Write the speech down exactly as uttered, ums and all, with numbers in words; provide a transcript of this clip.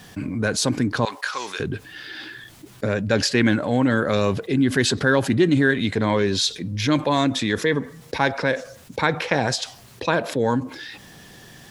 that something called COVID. Uh, Doug Stamen, owner of In Your Face Apparel. If you didn't hear it, you can always jump on to your favorite podca- podcast platform